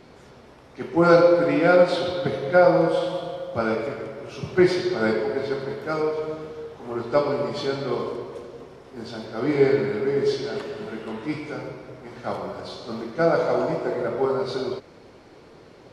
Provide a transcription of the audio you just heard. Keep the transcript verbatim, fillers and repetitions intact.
que puedan criar sus pescados, para que, sus peces para después que sean pescados, como lo estamos iniciando en San Javier, en Helvecia, en Reconquista, en jaulas, donde cada jaulita que la puedan hacer